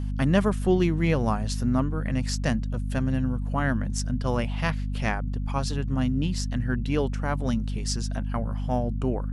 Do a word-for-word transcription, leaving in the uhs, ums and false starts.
I never fully realized the number and extent of feminine requirements until a hack cab deposited my niece and her deal traveling cases at our hall door.